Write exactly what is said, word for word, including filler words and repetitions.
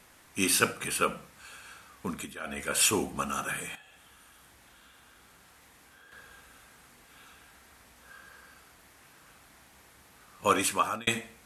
ये सब के सब उनके जाने का शोक मना रहे हैं। और इस बहाने